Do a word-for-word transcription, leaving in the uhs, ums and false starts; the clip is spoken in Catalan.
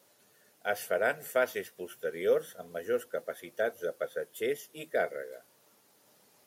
Es faran fases posteriors amb majors capacitats de passatgers i càrrega.